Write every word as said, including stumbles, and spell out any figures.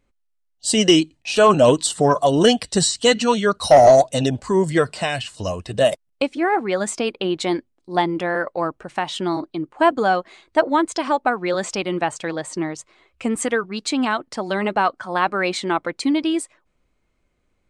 See the show notes for a link to schedule your call and improve your cash flow today. If you're a real estate agent, lender, or professional in Pueblo that wants to help our real estate investor listeners, consider reaching out to learn about collaboration opportunities